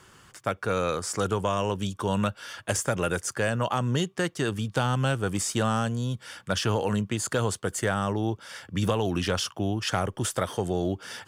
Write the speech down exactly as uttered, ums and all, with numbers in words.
tak sledoval výkon Ester Ledecké. No a my teď vítáme ve vysílání našeho olympijského speciálu bývalou lyžařku Šárku Strachovou.